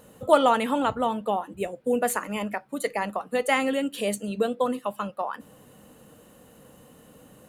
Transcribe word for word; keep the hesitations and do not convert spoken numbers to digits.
รบกวนรอในห้องรับรองก่อนเดี๋ยวปูนประสานงานกับผู้จัดการก่อนเพื่อแจ้งเรื่องเคสนี้เบื้องต้นให้เขาฟังก่อน